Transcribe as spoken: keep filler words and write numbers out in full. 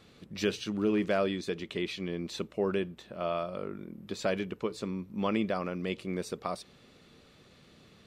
just really values education and supported, uh, decided to put some money down on making this a possibility.